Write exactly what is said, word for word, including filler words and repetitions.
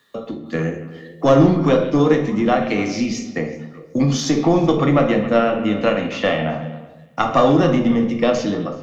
tutte, qualunque attore ti dirà che esiste un secondo prima di entrare, di entrare in scena, ha paura di dimenticarsi le battute.